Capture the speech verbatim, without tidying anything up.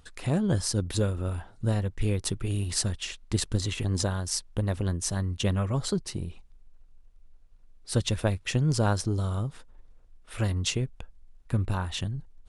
careless observer there appear to be such dispositions as benevolence and generosity, such affections as love, friendship, compassion,